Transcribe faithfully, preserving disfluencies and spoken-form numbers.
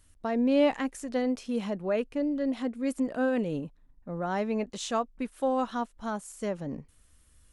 By mere accident he had wakened and had risen early, arriving at the shop before half past seven.